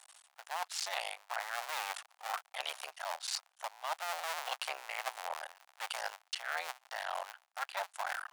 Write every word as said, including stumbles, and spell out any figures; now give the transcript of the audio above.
without saying by your leave or anything else, the motherly-looking native woman began tearing down our campfire.